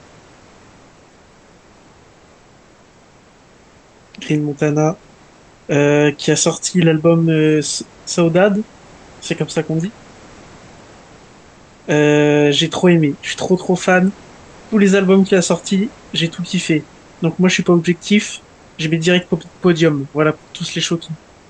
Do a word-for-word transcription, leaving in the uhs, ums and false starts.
Green Montana, euh, qui a sorti l'album euh, S- Saudade, c'est comme ça qu'on dit. Euh, j'ai trop aimé, je suis trop trop fan. Tous les albums qu'il a sortis, j'ai tout kiffé. Donc moi je suis pas objectif, je mets direct po- podium, voilà pour tous les choquer.